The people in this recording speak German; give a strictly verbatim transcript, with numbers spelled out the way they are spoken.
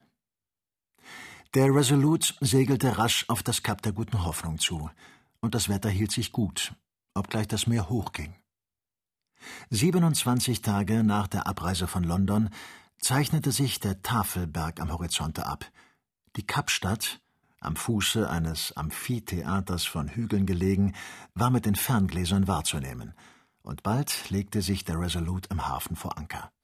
Der Resolute segelte rasch auf das Kap der Guten Hoffnung zu, und das Wetter hielt sich gut, obgleich das Meer hochging. Siebenundzwanzig Tage nach der Abreise von London zeichnete sich der Tafelberg am Horizonte ab. Die Kapstadt, am Fuße eines Amphitheaters von Hügeln gelegen, war mit den Ferngläsern wahrzunehmen, und bald legte sich der Resolute im Hafen vor Anker.